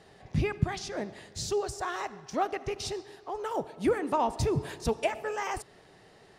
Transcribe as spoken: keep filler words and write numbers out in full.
Peer pressure and suicide, drug addiction. Oh no, you're involved too. So every last